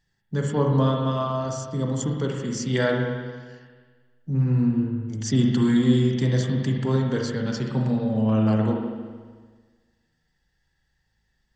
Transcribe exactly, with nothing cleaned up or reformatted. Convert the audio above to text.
de forma más, digamos, superficial. Mm, si tú y- tienes un tipo de inversión así como a largo